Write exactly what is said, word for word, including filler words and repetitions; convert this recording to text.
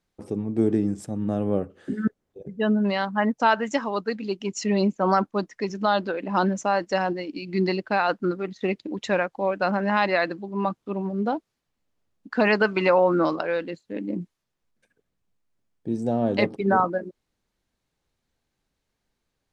taraftan böyle insanlar var. Canım ya hani sadece havada bile geçiriyor insanlar, politikacılar da öyle, hani sadece hani gündelik hayatında böyle sürekli uçarak oradan hani her yerde bulunmak durumunda, karada bile olmuyorlar, öyle söyleyeyim. Bizde hala Hep binaların